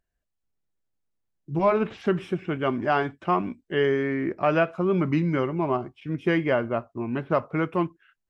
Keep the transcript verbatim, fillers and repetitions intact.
Bu arada kısa bir şey söyleyeceğim. Yani tam e, alakalı mı bilmiyorum ama şimdi şey geldi aklıma. Mesela Platon